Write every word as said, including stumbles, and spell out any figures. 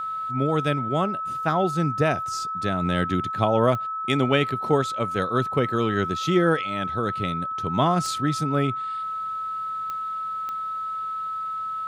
More than one thousand deaths down there due to cholera. In the wake, of course, of their earthquake earlier this year and Hurricane Tomas recently.